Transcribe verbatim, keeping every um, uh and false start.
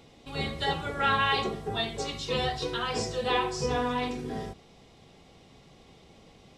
With the bride, went to church, I stood outside.